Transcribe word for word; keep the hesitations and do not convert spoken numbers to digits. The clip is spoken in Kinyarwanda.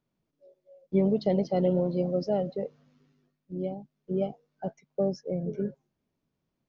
inyungu cyane cyane mu ngingo zaryo ya ya Articles and